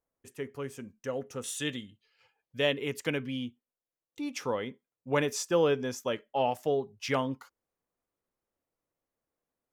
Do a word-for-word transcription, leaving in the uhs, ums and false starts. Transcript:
take place in Delta City, then it's going to be Detroit when it's still in this like awful junk